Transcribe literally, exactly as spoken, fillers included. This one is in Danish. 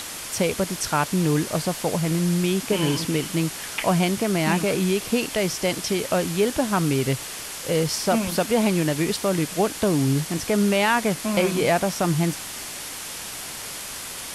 taber de tretten nul, og så får han en mega nedsmeltning, og han kan mærke, at I ikke helt er i stand til at hjælpe ham med det. Øh, så, mm. så bliver han jo nervøs for at løbe rundt derude. Han skal mærke, mm. at I er der som hans